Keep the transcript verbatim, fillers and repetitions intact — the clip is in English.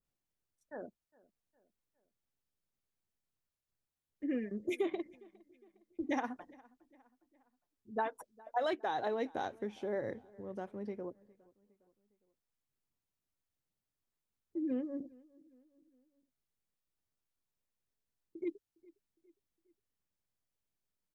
Mhm. Yeah. That's I like that. I like that for sure. We'll definitely take a look. Mhm.